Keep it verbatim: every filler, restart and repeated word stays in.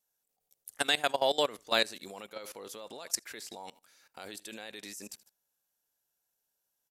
And they have a whole lot of players that you want to go for as well. The likes of Chris Long, uh, who's donated his